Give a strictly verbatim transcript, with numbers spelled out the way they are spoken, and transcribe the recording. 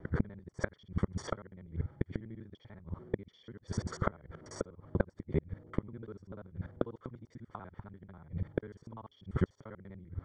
recommended section from the start menu. If you're new to the channel, make sure to subscribe. So, let's begin. From Windows eleven, Build from E two five hundred nine, there's some option for start menu.